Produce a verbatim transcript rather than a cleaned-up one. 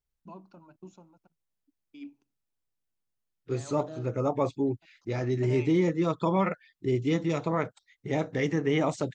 باكتر ما توصل مثلا تجيب. يعني هو بالظبط، ده ده كلام مظبوط. يعني الهديه تمام. دي يعتبر الهديه دي يعتبر هي بعيده ان هي اصلا